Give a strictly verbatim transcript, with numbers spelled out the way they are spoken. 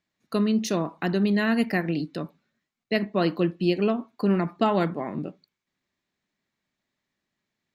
Cominciò a dominare Carlito, per poi colpirlo con una powerbomb.